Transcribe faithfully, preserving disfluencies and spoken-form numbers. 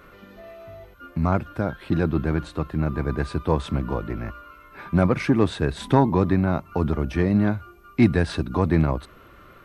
Marta hiljadu devetsto devedeset osme. godine. Navršilo se sto godina od rođenja i deset godina od